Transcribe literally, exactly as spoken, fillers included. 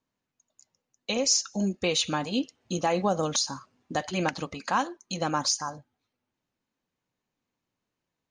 És un peix marí i d'aigua dolça, de clima tropical i demersal.